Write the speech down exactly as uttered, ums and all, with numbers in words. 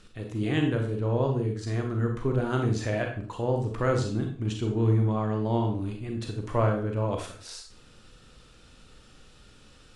At the end of it all, the examiner put on his hat and called the president, Mister William R. Longley, into the private office.